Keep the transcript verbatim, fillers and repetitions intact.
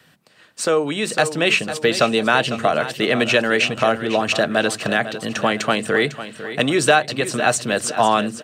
So we use so estimations we use based on the Imagine product, the image generation product we launched at Metis Connect in twenty twenty-three, and use that to get some estimates on